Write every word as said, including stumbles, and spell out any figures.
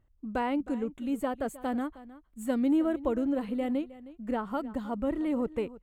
Bank लुटली जात असताना जमिनीवर पडून राहिल्याने ग्राहक घाबरले होते.